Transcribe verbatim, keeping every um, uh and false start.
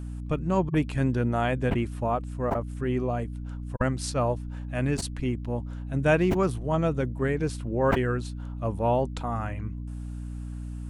But nobody can deny that he fought for a free life for himself and his people, and that he was one of the greatest warriors of all time.